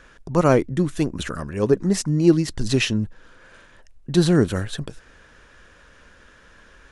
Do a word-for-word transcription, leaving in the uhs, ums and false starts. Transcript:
But I do think, Mister Armadale, that Miss Neely's position deserves our sympathy.